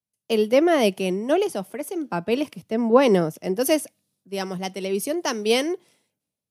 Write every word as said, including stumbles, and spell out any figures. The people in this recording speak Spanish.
el tema de que no les ofrecen papeles que estén buenos. Entonces, digamos, la televisión también